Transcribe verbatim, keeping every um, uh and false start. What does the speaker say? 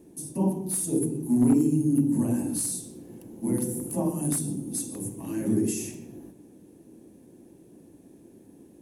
spots of green grass where thousands of Irish